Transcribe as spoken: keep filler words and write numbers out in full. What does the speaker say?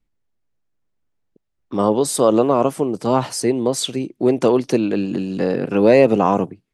ما هو بص، هو اللي انا اعرفه ان طه حسين مصري، وانت قلت ال ال ال الرواية بالعربي.